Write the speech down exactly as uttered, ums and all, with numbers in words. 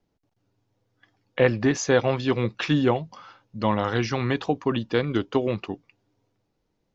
Elle dessert environ clients dans la région métropolitaine de Toronto.